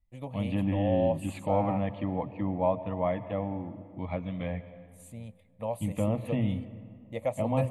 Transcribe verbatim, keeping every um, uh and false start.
do Onde Hank, ele descobre, nossa, né, que o, que o Walter White é o, o Heisenberg. sim, nossa, esse Então, filme assim, também. E aquela é cena uma